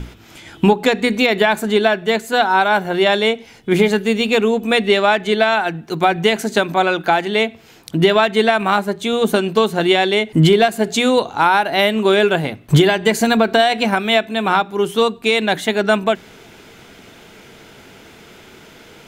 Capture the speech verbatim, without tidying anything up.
मुख्य अतिथि अजाक्स जिला अध्यक्ष आर आर हरियाले, विशेष अतिथि के रूप में देवास जिला उपाध्यक्ष चंपालाल काजले, देवास जिला महासचिव संतोष हरियाले, जिला सचिव आर एन गोयल रहे। जिला अध्यक्ष ने बताया कि हमें अपने महापुरुषों के नक्शे कदम पर